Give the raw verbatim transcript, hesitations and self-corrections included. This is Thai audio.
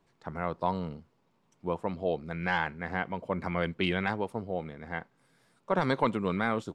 ทำให้เราต้อง work from home นานๆนะฮะบางคนทำมาเป็นปีแล้วนะ work from home เนี่ยนะฮะก็ทำให้คนจำนวนมากรู้สึก